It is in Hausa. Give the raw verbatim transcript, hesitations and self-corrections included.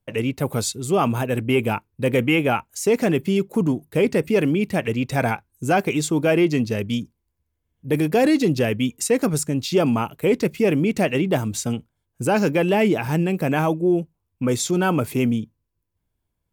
ɗari takwas zuwa mahaɗar Bega. Daga Bega sai ka nufi kudu ka yi tafiyar mita ɗari tara za ka iso garejin Jabi. Daga garejin Jabi sai ka fuskanci yamma ka yi tafiyar mita ɗari da hamsin za ka ga layi a hannunka na hagu mai suna Mafemi.